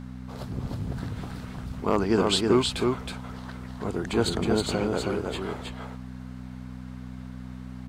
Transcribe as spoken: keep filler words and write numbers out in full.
Well, they're either, well, they're either spooked, spooked, or they're just on the other side of that ridge.